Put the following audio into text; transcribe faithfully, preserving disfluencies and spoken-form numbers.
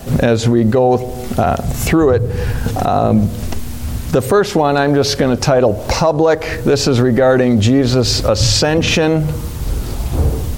as we go uh, through it. Um, the first one I'm just going to title Public. This is regarding Jesus' ascension.